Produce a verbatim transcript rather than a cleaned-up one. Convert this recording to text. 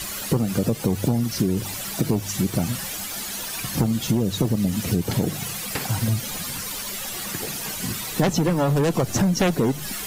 都能夠得到光照，得到指教。奉主耶穌嘅名祈禱，阿們。有一次咧，我去一個親戚屋企